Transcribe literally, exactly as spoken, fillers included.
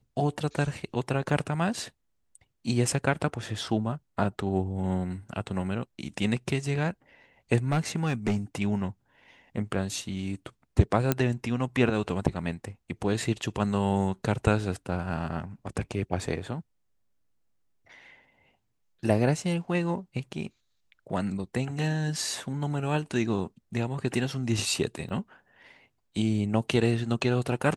otra tarje- otra carta más y esa carta pues se suma a tu, a tu número y tienes que llegar, el máximo es veintiuno. En plan, si tú te pasas de veintiuno pierde automáticamente y puedes ir chupando cartas hasta, hasta que pase eso. La gracia del juego es que cuando tengas un número alto, digo, digamos que tienes un diecisiete, ¿no? Y no quieres, no quieres otra carta.